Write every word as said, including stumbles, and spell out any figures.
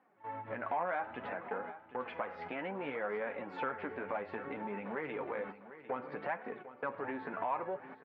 An R F detector works by scanning the area in search of devices emitting radio waves. Once detected, they'll produce an audible